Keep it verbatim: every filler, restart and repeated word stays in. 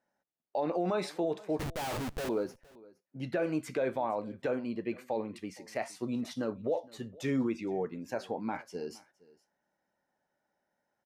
On almost forty thousand followers, you don't need to go viral. You don't need a big following to be successful. You need to know what to do with your audience. That's what matters.